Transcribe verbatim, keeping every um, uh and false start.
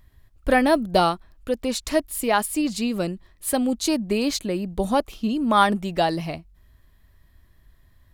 ਪ੍ਰਣਬ ਦਾ ਪ੍ਰਤਿਸ਼ਠਤ ਸਿਆਸੀ ਜੀਵਨ ਸਮੁੱਚੇ ਦੇਸ਼ ਲਈ ਬਹੁਤ ਹੀ ਮਾਣ ਦੀ ਗੱਲ ਹੈ।